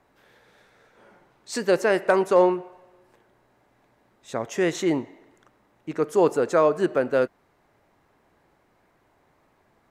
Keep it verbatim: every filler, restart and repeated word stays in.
是的，在当中，小确幸，一个作者叫日本的